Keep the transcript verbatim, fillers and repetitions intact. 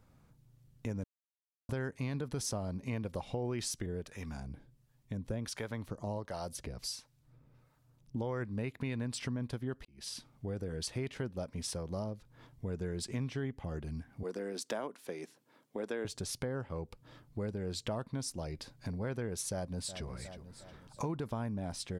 In the name of the Father, and of the Son, and of the Holy Spirit. Amen. In thanksgiving for all God's gifts. Lord, make me an instrument of your peace. Where there is hatred, let me sow love. Where there is injury, pardon. Where there is doubt, faith. Where there is despair, hope. Where there is darkness, light. And where there is sadness, joy. O divine Master,